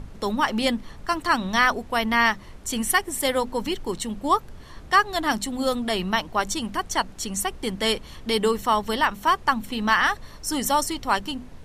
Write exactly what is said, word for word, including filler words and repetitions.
tố ngoại biên, căng thẳng Nga-Ukraine, chính sách Zero Covid của Trung Quốc. Các ngân hàng trung ương đẩy mạnh quá trình thắt chặt chính sách tiền tệ để đối phó với lạm phát tăng phi mã, rủi ro suy thoái kinh